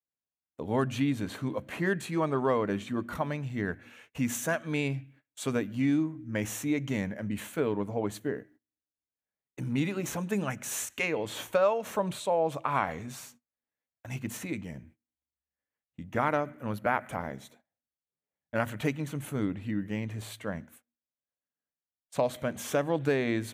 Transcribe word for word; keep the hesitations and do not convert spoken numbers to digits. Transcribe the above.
The Lord Jesus, who appeared to you on the road as you were coming here, he sent me so that you may see again and be filled with the Holy Spirit. Immediately, something like scales fell from Saul's eyes, and he could see again. He got up and was baptized. And after taking some food, he regained his strength. Saul spent several days